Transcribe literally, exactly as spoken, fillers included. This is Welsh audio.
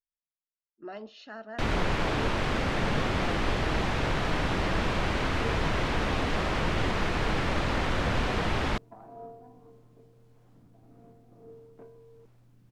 Mae'n siarad.